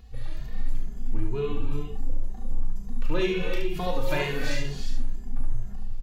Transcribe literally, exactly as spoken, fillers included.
We will play for the fans.